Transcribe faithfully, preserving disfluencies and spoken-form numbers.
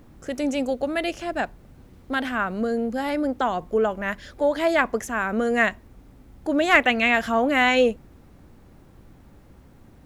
คือจริงๆกูก็ไม่ได้แค่แบบมาถามมึงเพื่อให้มึงตอบกูหรอกนะกูแค่อยากปรึกษามึงอะกูไม่อยากแต่งงานกับเขาไง